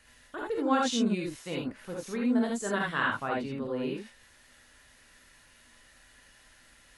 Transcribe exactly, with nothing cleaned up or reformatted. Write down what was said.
I've been watching you think for three minutes and a half, I do believe.